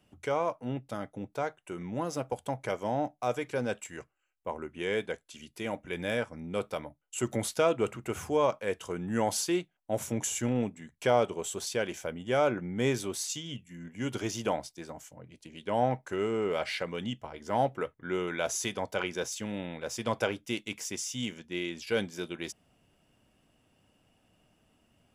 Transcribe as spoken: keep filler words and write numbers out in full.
cas ont un contact moins important qu'avant avec la nature, par le biais d'activités en plein air notamment. Ce constat doit toutefois être nuancé en fonction du cadre social et familial, mais aussi du lieu de résidence des enfants. Il est évident qu'à Chamonix, par exemple, le, la sédentarisation, la sédentarité excessive des jeunes, des adolescents,